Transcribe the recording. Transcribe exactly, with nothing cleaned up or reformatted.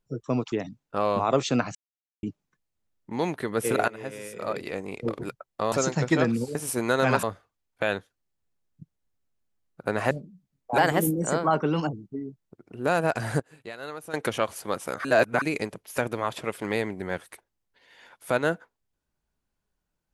فموت يعني. ما اه اعرفش، انا حسيت ممكن، بس لا انا حاسس اه إيه، يعني لا اه مثلا حسيتها كده ان هو كشخص حاسس ان انا فعلا مثلا اه فعلا انا حاسس لا انا بعدين حاسس الناس اه يطلعوا كلهم اهلاويه. لا لا يعني انا مثلا كشخص مثلا لا لي انت بتستخدم عشرة في المية من دماغك، فانا